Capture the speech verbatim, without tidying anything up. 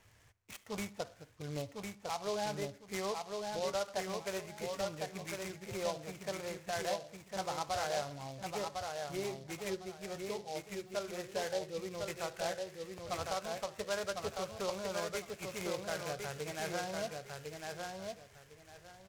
Story successful में आप लोग यहाँ देखते हो बोर्ड ऑफ टेक्निकल एजुकेशन जो कि बीटीयूपी की ऑफिशियल वेबसाइट है, मैं वहाँ पर आया हूँ वहाँ पर आया ये बीटीयूपी की बच्चों ऑफिशियल वेबसाइट है। जो भी नोटिस आता है जो भी नोटिस आता है सबसे पहले बच्चे सोचते होंगे नोटिस किसी वेबसाइट का था, लेकिन ऐसा नहीं है लेकिन ऐसा नहीं है